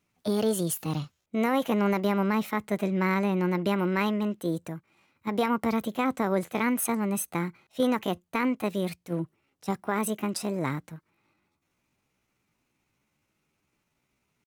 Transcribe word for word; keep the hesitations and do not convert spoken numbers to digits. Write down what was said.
e resistere. Noi che non abbiamo mai fatto del male, non abbiamo mai mentito, abbiamo praticato a oltranza l'onestà, fino a che tanta virtù ci ha quasi cancellato.